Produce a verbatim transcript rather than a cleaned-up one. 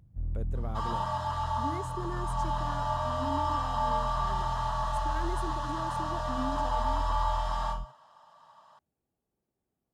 Petr Vágner. Dnes na nás čeká mimořádné téma. Schválně jsem použila slovo mimořádné.